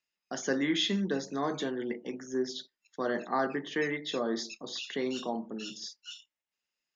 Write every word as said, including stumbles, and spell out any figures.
A solution does not generally exist for an arbitrary choice of strain components.